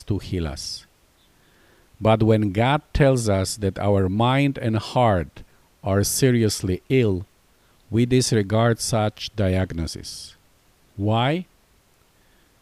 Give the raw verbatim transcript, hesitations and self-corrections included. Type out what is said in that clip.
to heal us. But when God tells us that our mind and heart are seriously ill, we disregard such diagnosis. Why?